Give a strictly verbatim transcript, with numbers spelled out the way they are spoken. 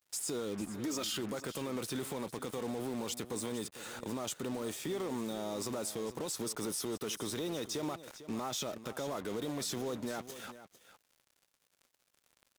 Без ошибок. Это номер телефона, по которому вы можете позвонить в наш прямой эфир, задать свой вопрос, высказать свою точку зрения. Тема наша такова. Говорим мы сегодня